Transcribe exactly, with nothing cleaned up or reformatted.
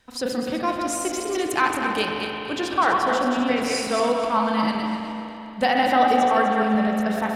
So from kickoff to sixty minutes after the game, which is hard. Social media is so prominent, and the N F L is arguing that it's affecting